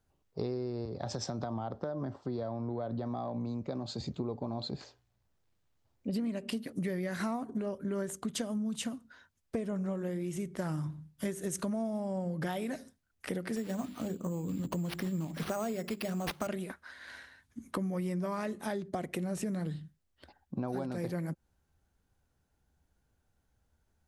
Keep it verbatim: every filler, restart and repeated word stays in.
Eh, hacia Santa Marta me fui a un lugar llamado Minca, no sé si tú lo conoces. Oye, mira que yo, yo he viajado, lo, lo he escuchado mucho, pero no lo he visitado. Es, es como Gaira, creo que se llama, o, o no, ¿cómo es que no? Esta bahía que queda más para arriba, como yendo al, al Parque Nacional, No, al bueno, te, Tayrona.